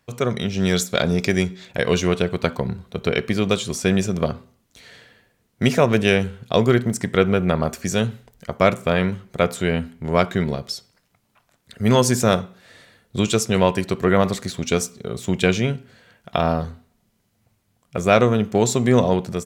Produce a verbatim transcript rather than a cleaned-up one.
o softwarovom inžinierstve a niekedy aj o živote ako takom. Toto je epizóda číslo sedemdesiatdva. Michal vedie algoritmický predmet na Matfize a part-time pracuje vo Vacuum Labs. V minulosti sa zúčastňoval týchto programátorských súťaž, súťaží a, a zároveň pôsobil, alebo teda